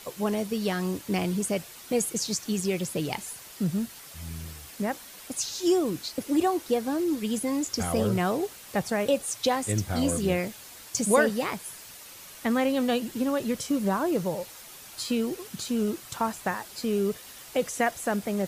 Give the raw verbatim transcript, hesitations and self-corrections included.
one of the young men, he said, Miss, it's just easier to say yes. Mm-hmm. Mm. Yep. It's huge. If we don't give them reasons to Power. say no, that's right. It's just easier to Worth. say yes. And letting them know, you know what, you're too valuable to to toss that, to accept something that